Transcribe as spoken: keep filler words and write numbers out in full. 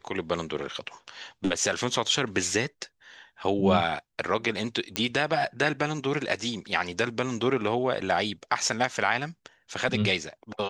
كل البالون دور اللي خدهم. بس ألفين وتسعتاشر بالذات مم. هو الراجل، انتوا دي ده بقى ده البالون دور القديم، يعني ده البالون دور اللي هو اللعيب احسن لاعب في العالم فخد مم. الجايزه،